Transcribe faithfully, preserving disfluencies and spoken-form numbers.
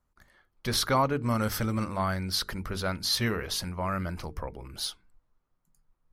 Discarded monofilament lines can present serious environmental problems.